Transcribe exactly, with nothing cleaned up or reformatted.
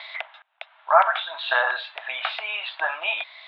Robertson says if he sees the need